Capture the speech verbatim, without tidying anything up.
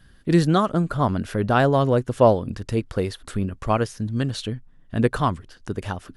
It is not uncommon for a dialogue like the following to take place between a Protestant minister and a convert to the Catholic